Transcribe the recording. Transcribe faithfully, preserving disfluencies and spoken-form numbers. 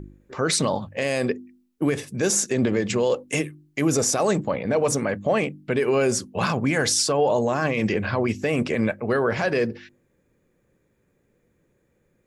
personal. And with this individual, it it was a selling point, and that wasn't my point, but it was, wow, we are so aligned in how we think and where we're headed.